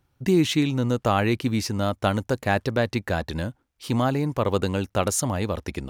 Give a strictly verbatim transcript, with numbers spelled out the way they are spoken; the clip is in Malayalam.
മധ്യ ഏഷ്യയിൽ നിന്ന് താഴേക്ക് വീശുന്ന തണുത്ത കാറ്റബാറ്റിക് കാറ്റിന് ഹിമാലയൻ പർവതങ്ങൾ തടസ്സമായി വർത്തിക്കുന്നു.